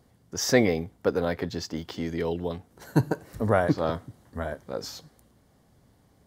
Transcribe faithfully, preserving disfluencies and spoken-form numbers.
the singing, but then I could just E Q the old one. Right. So right. That's